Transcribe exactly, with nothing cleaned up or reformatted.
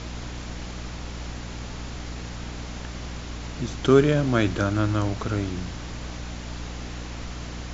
История Майдана на Украине.